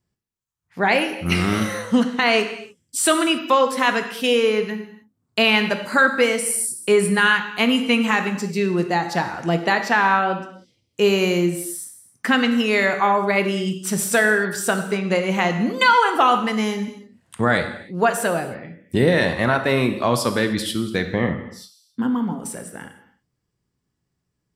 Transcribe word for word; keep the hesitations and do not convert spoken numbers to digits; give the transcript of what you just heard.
right? Mm-hmm. Like, so many folks have a kid and the purpose is not anything having to do with that child. Like, that child is coming here already to serve something that it had no involvement in, right, whatsoever. Yeah, and I think also babies choose their parents. My mom always says that.